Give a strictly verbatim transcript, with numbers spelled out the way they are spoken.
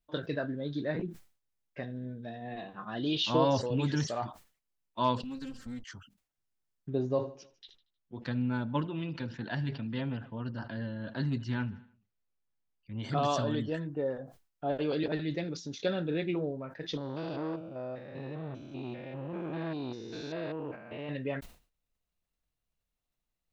كده قبل ما يجي الاهلي كان آه، عليه شويه اه في صواريخ مودريتش الصراحه. اه في مودرن فيوتشر. بالظبط. وكان برضو مين كان في الاهلي كان بيعمل الحوار ده؟ آه اليو ديانج كان يحب اه اليو الصواريخ. ديانج آه، ايوه اليو اليو ديانج، بس المشكله ان رجله ما كانتش آه، يعني بيعمل